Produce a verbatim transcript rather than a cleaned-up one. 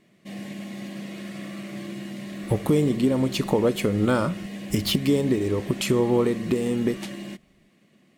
okwenyigira mu kikolwa kyonna ekigenderera okutyoboola eddembe.